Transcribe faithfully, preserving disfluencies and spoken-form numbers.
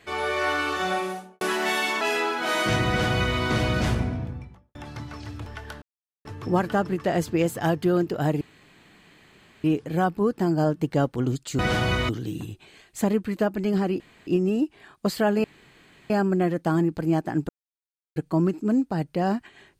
Warta Berita S B S Audio untuk hari Rabu tanggal tiga puluh Juli. Sari berita penting hari ini, Australia yang menandatangani pernyataan berkomitmen pada